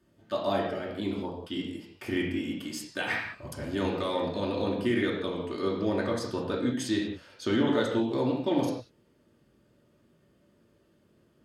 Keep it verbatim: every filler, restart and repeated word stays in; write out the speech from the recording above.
mutta aika inhokki kritiikistä, okay. jonka on, on, on kirjoittanut vuonna kaksituhattayksi. Se on julkaistu kolmas